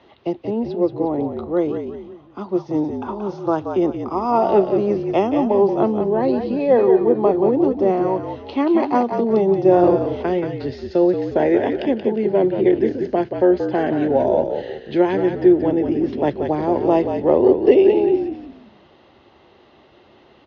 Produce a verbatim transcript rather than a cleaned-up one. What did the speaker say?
and things were going great. I was in, I was like in awe of these animals. I'm right here with my window down, camera out the window. I am just so excited. I can't believe I'm here. This is my first time, you all, driving through one of these like wildlife road things.